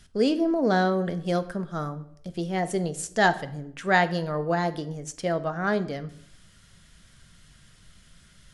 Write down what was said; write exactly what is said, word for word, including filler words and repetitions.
Leave him alone and he'll come home. If he has any stuff in him, dragging or wagging his tail behind him,